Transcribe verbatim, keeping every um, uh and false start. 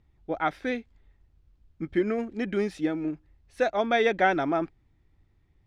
wɔ afe mpenu ne dunsia mu sɛ ɔmmɛyɛ Ghana man